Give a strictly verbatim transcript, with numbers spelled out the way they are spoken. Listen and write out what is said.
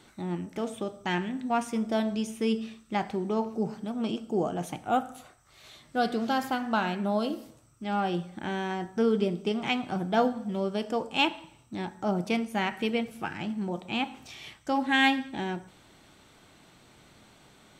À, câu số tám, Washington đê xê là thủ đô của nước Mỹ, của là sảnh of. Rồi chúng ta sang bài nối. Rồi à, từ điển tiếng Anh ở đâu nối với câu F à, ở trên giá phía bên phải một F. Câu hai, à,